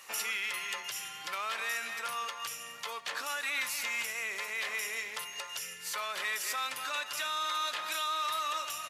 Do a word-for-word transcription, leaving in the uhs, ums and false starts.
नरेंद्र पोखरी सिए सहे शंख चक्र